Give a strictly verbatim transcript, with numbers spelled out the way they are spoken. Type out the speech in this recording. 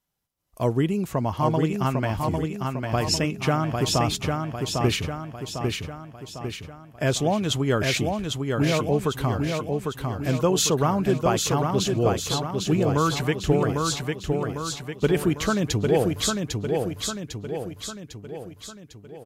A reading from a homily on Matthew by Saint John Chrysostom, Bishop. As long as we are sheep, we are overcome, and though surrounded by countless wolves, we emerge victorious. But if we turn into wolves,